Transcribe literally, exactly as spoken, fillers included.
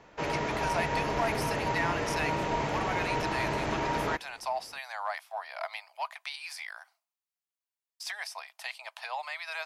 Because I do like sitting down and saying, what am I going to eat today? And then you look at the fridge and it's all sitting there right for you. I mean, what could be easier? Seriously, taking a pill maybe that has